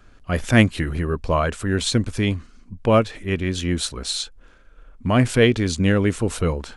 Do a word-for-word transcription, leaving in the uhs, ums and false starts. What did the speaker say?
"I thank you," he replied, "for your sympathy, but it is useless. My fate is nearly fulfilled.